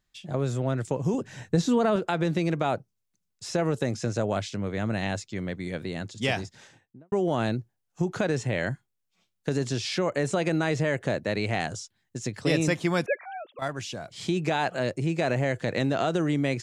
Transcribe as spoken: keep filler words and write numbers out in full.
That was wonderful. Who? This is what I was, I've been thinking about several things since I watched the movie. I'm going to ask you. Maybe you have the answers yeah. to these. Number one, who cut his hair? Because it's a short. It's like a nice haircut that he has. It's a clean. Yeah, it's like he went to the barbershop. He got a he got a haircut. And the other remakes,